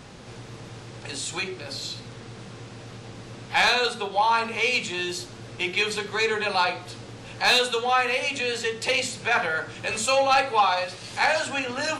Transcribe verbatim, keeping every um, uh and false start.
is sweetness. As the wine ages, it gives a greater delight. As the wine ages, it tastes better. And so likewise, as we live